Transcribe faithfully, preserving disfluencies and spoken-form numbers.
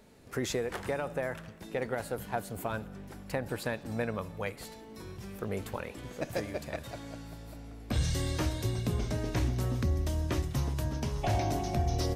Appreciate it. Get out there, get aggressive, have some fun. ten percent minimum waste. For me, twenty. For you, ten.